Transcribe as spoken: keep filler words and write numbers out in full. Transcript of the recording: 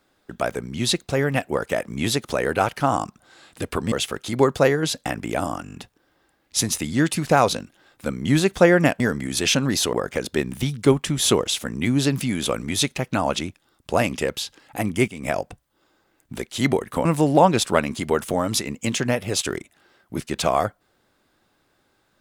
by the Music Player Network at music player dot com, the premier for keyboard players and beyond. Since the year two thousand, the Music Player Network musician resource has been the go-to source for news and views on music technology, playing tips, and gigging help. The Keyboard Corner, one of the longest-running keyboard forums in Internet history, with guitar,